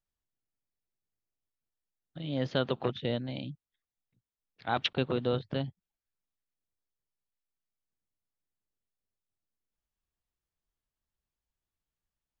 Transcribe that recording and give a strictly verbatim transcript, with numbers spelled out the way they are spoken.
नहीं, ऐसा तो कुछ है नहीं। आपके कोई दोस्त है?